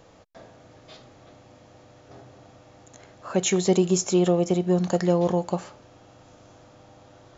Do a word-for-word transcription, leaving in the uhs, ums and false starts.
хочу зарегистрировать ребенка для уроков